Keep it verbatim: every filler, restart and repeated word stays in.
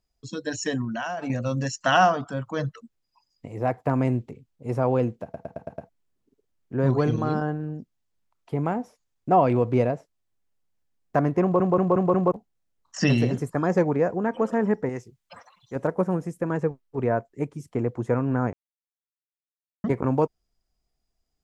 usos del celular y a dónde estaba y todo el cuento. Exactamente, esa vuelta. Luego Ok. el man, ¿qué más? No, y vos vieras, también tiene un buen, un buen, un buen, un buen, un buen- el, el Sí. sistema de seguridad. Una cosa es el G P S y otra cosa es un sistema de seguridad X que le pusieron una vez, que con un botón